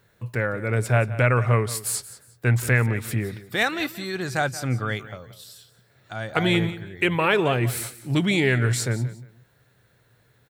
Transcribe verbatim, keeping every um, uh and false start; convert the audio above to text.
there that has had better hosts than Family Feud. Family Feud has had some great hosts. I, I, I mean, agree. In my life, Louis Anderson,